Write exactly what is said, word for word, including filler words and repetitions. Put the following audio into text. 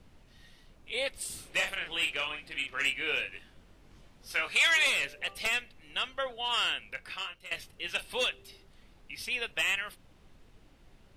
it's definitely going to be pretty good. So here it is, attempt number one. The contest is afoot. You see the banner?